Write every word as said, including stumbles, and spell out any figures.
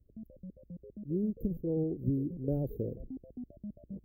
You control the mouse head.